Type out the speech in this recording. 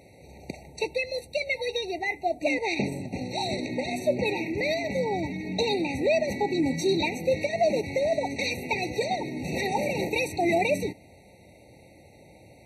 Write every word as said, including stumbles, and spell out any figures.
Chequemos qué me voy a llevar copiadas. ¡Va súper armado! En las nuevas Poppy mochilas te cabe de todo, hasta yo. Ahora en tres colores y